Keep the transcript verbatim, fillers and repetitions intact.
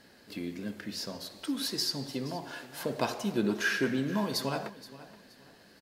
L'impuissance, tous ces sentiments font partie de notre cheminement, ils sont là.